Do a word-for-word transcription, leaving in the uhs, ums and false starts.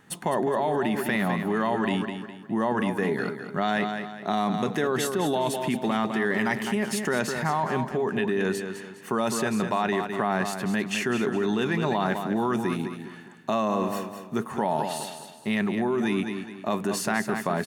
part, we're already found. We're already we're already there, right? Um, but there are still lost people out there, and I can't stress how important it is for us in the body of Christ to make sure that we're living a life worthy of the cross and worthy of the sacrifice.